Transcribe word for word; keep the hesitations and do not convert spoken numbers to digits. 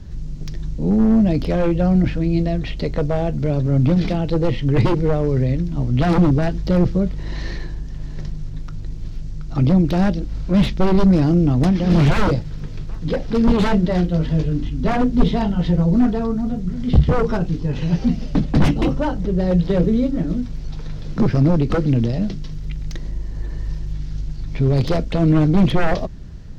Oh, and I carried on swinging out stick about, brother. I jumped out of this grave I was in. I was down about two foot. I jumped out, went spilling me on, and I went down the highway. Get the his head down, I said, and down this hand, I said, I want to down another bloody stroke at it, I said. I clapped it down, devil, you know. Of course, I know they couldn't have done. So I kept on rambling, so I